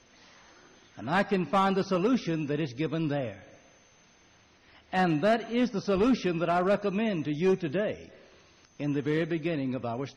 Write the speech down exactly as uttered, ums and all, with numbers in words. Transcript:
And I can find the solution that is given there. And that is the solution that I recommend to you today in the very beginning of our study.